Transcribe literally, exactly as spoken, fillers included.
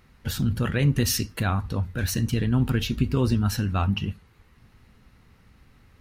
Verso un torrente essiccato, per sentieri non precipitosi ma selvaggi.